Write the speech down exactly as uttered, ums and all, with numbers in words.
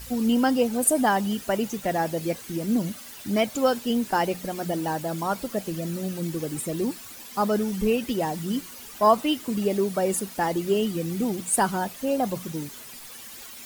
ನಿಮಗೆ ಹೊಸದಾಗಿ ಪರಿಚಿತರಾದ ವ್ಯಕ್ತಿಯನ್ನು ನೆಟ್ವರ್ಕಿಂಗ್ ಕಾರ್ಯಕ್ರಮದಲ್ಲಾದ ಮಾತುಕತೆಯನ್ನು ಮುಂದುವರಿಸಲು ಅವರು ಭೇಟಿಯಾಗಿ ಕಾಫಿ ಕುಡಿಯಲು ಬಯಸುತ್ತಾರೆಯೇ ಎಂದೂ ಸಹ ಕೇಳಬಹುದು.